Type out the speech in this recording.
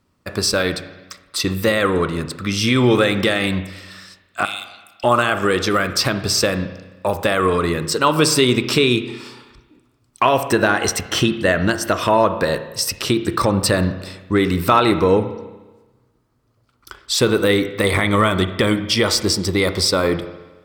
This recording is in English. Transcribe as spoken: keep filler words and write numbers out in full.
episode to their audience, because you will then gain uh, on average around ten percent of their audience. And obviously the key after that is to keep them. That's the hard bit, is to keep the content really valuable so that they, they hang around. They don't just listen to the episode